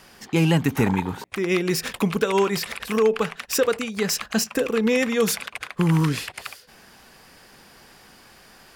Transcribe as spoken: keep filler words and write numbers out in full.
y aislantes térmicos. Teles, computadores, ropa, zapatillas, hasta remedios. Uy.